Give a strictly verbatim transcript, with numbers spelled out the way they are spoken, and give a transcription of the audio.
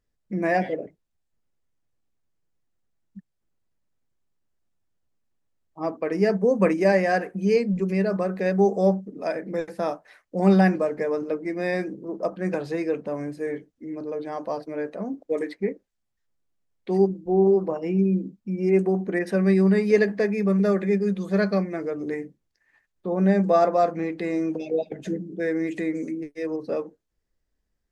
नया प्रोडक्ट। हाँ बढ़िया, वो बढ़िया है यार। ये जो मेरा वर्क है वो ऑफलाइन में था, ऑनलाइन वर्क है, मतलब कि मैं अपने घर से ही करता हूँ इसे, मतलब जहाँ पास में रहता हूँ कॉलेज के। तो वो भाई, ये वो प्रेशर में यूं नहीं ये लगता कि बंदा उठ के कोई दूसरा काम ना कर ले, तो उन्हें बार बार मीटिंग, बार बार जूम पे मीटिंग, ये वो सब।